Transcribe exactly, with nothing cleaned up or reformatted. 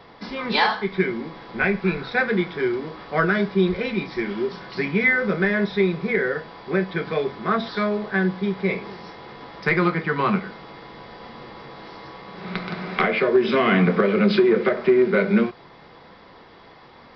nineteen sixty-two, yep. nineteen seventy-two, or nineteen eighty-two, the year the man seen here went to both Moscow and Peking. Take a look at your monitor. I shall resign the presidency effective at noon.